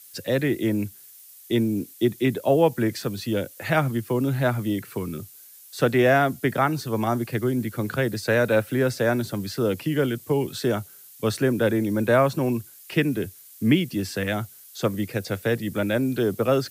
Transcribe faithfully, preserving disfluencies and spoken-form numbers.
Så er det en, en, et, et overblik, som siger, her har vi fundet, her har vi ikke fundet. Så det er begrænset, hvor meget vi kan gå ind i de konkrete sager. Der er flere af sagerne, som vi sidder og kigger lidt på, ser, hvor slemt er det egentlig. Men der er også nogle kendte mediesager, som vi kan tage fat i. Blandt andet beredskab.